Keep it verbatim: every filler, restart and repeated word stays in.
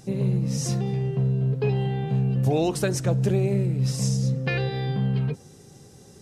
Pulkstens kā trīs,